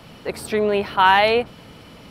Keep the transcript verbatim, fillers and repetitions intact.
extremely high